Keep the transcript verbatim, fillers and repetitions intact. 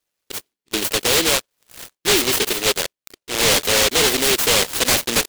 безуспокоения, ну и выход из вода. Вот. Ну, разумеется, сама